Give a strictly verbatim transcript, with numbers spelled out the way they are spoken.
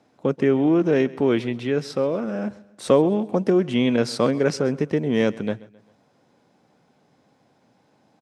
Conteúdo aí, pô, hoje em dia é só, né? Só o conteúdinho, né? Só o engraçado entretenimento, né?